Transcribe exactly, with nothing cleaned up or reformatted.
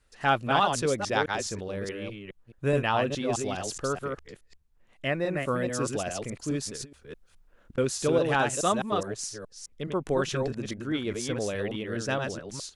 have not so exact a similarity, the analogy is less perfect, and the inference is less conclusive. Though still it has some force in proportion to the degree of similarity and resemblance.